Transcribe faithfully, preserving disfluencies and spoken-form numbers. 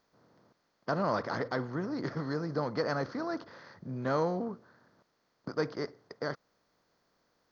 I don't know, like I, I really really don't get, and I feel like no, like it,